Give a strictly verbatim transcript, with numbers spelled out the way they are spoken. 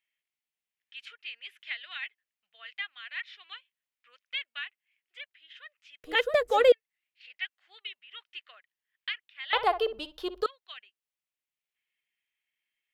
কিছু টেনিস খেলোয়াড় বলটা মারার সময় প্রত্যেকবার যে ভীষণ চিৎকারটা করে সেটা খুবই বিরক্তিকর আর খেলাটাকে বিক্ষিপ্তও করে।